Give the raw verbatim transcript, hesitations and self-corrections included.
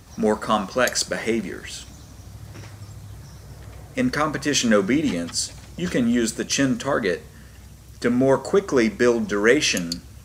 more complex behaviors. In competition obedience, you can use the chin target to more quickly build duration